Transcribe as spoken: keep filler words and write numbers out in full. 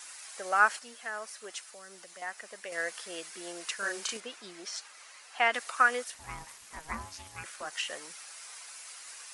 The lofty house which formed the back of the barricade, being turned to the east, had upon its roof a rosy reflection.